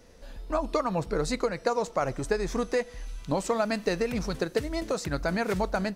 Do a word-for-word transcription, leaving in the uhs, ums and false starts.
No autónomos, pero sí conectados para que usted disfrute no solamente del infoentretenimiento, sino también remotamente